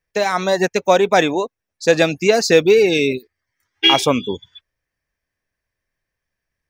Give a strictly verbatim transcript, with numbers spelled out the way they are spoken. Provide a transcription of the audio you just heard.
आमे जते करि पारिबो से जमतिया से भी आसंतु।